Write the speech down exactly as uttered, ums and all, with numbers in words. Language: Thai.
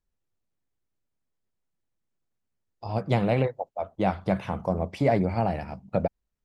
อ๋ออย่างแรกเลยผมแบบอยากอยากถามก่อนว่าพี่อายุเท่าไหร่นะครับ